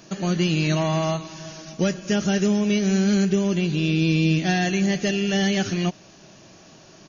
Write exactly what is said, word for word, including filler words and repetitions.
قديرا واتخذوا من دونه آلهة لا يخلقون